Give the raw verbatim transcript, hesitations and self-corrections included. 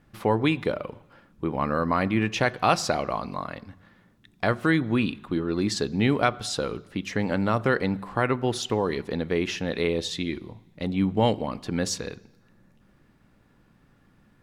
Before we go, we want to remind you to check us out online. Every week, we release a new episode featuring another incredible story of innovation at A S U, and you won't want to miss it.